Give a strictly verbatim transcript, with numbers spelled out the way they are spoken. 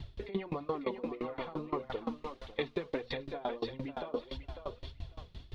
pequeño monólogo de Graham Norton, este presenta a los invitados.